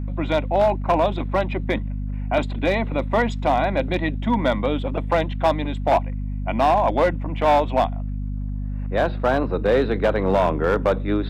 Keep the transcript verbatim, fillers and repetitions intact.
represent all colors of French opinion, has today for the first time admitted two members of the French Communist Party. And now, a word from Charles Lyon. Yes, friends, the days are getting longer, but you